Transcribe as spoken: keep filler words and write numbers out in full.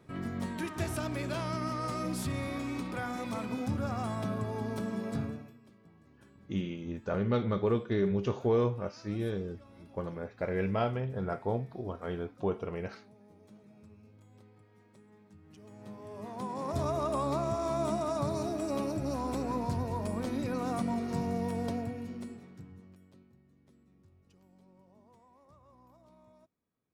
Tristeza me dan, siempre amargura. Y también me, me acuerdo que muchos juegos así, eh, cuando me descargué el MAME en la compu, bueno, ahí después terminar.